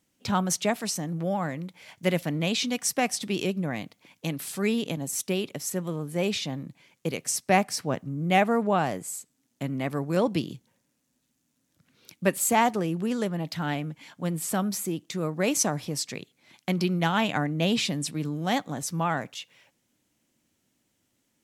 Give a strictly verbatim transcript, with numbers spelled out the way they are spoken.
Thomas Jefferson warned that if a nation expects to be ignorant and free in a state of civilization, it expects what never was and never will be. But sadly, we live in a time when some seek to erase our history and deny our nation's relentless march